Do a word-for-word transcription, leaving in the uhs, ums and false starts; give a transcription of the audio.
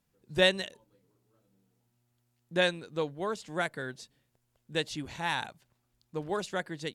then then the worst records that you have, the worst records that